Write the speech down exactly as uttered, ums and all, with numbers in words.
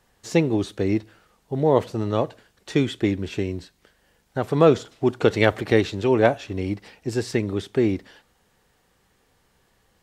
single speed, or more often than not, two speed machines. Now for most wood cutting applications all you actually need is a single speed.